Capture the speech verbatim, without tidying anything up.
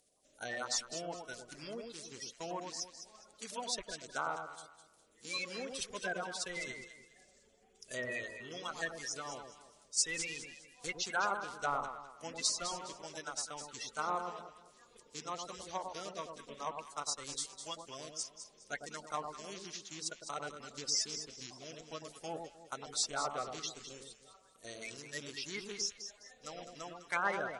as contas de muitos gestores que vão ser candidatos e muitos poderão ser, é, numa revisão, serem retirados da condição de condenação que estavam, e nós estamos rogando ao tribunal que faça isso o quanto antes, para que não cause injustiça para no dia cinco de junho, quando for anunciada a lista dos é, inelegíveis, não, não caia